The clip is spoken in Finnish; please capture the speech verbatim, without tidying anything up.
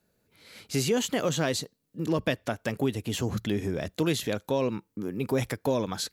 Siis jos ne osais lopettaa tämän kuitenkin suht lyhyen, että tulisi vielä kolm, niin kuin ehkä kolmas